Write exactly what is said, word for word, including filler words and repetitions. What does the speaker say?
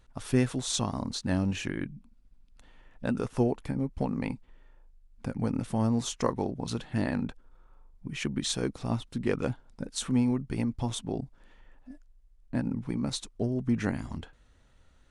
A fearful silence now ensued, and the thought came upon me that when the final struggle was at hand, we should be so clasped together that swimming would be impossible, and we must all be drowned.